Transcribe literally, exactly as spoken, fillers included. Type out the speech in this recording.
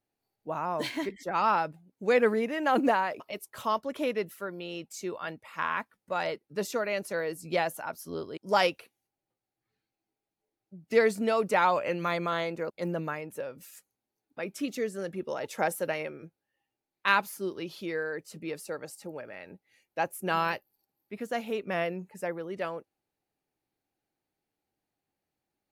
Wow, good job. Way to read in on that. It's complicated for me to unpack, but the short answer is yes, absolutely. Like, there's no doubt in my mind or in the minds of my teachers and the people I trust that I am absolutely here to be of service to women. That's not because I hate men, because I really don't.